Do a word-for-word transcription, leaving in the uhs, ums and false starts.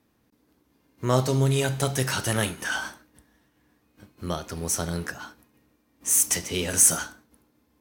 まともにやったって勝てないんだ。まともさなんか捨ててやるさ。